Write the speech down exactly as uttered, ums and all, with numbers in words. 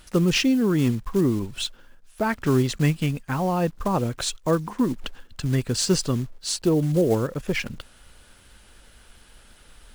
The machinery improves. Factories making allied products are grouped to make a system still more efficient.